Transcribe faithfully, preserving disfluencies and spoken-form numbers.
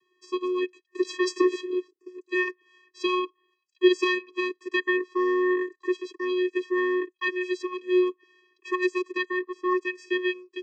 So like it's festive and that. So we decided that to decorate for Christmas early because we're I'm usually someone who tries not to decorate before Thanksgiving.